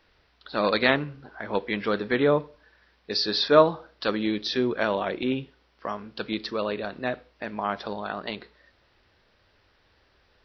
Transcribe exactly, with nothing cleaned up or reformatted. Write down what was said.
So again, I hope you enjoyed the video. This is Phil, W two L I E, from W two L I E dot net and Monotone Island Incorporated